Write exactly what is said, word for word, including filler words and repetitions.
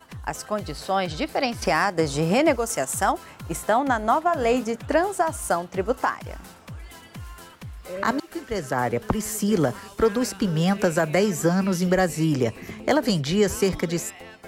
As condições diferenciadas de renegociação estão na nova lei de transação tributária. A microempresária Priscila produz pimentas há dez anos em Brasília. Ela vendia cerca de